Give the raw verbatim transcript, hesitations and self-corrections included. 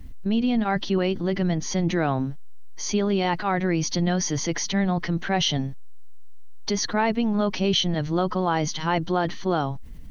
median arcuate ligament syndrome, celiac artery stenosis, external compression. Describing location of localized high blood flow,